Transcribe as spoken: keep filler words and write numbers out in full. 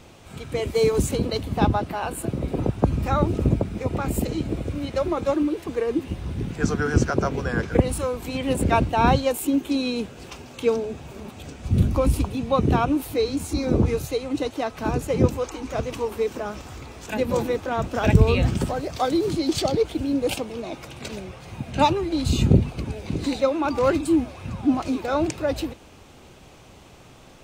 que perdeu, eu sei onde é que estava a casa. Então, eu passei, me deu uma dor muito grande. Resolveu resgatar a boneca? Resolvi resgatar e assim que, que eu consegui botar no Face, eu, eu sei onde é que é a casa e eu vou tentar devolver para devolver para a dona. Olha, olha, gente, olha que linda essa boneca. Lá no lixo. Me deu uma dor de... Uma, então, para te